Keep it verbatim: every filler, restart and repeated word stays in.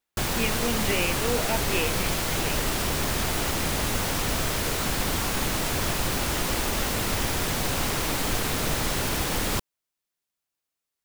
Il congedo avviene in silenzio.